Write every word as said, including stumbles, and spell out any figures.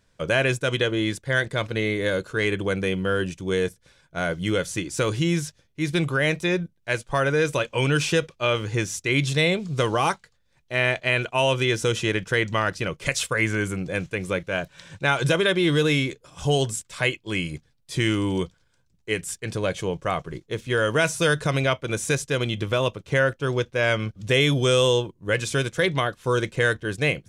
That is W W E's parent company, uh, created when they merged with uh, U F C. So he's he's been granted, as part of this, like ownership of his stage name, The Rock, and, and all of the associated trademarks, you know, catchphrases and, and things like that. Now, W W E really holds tightly to its intellectual property. If you're a wrestler coming up in the system and you develop a character with them, they will register the trademark for the character's name.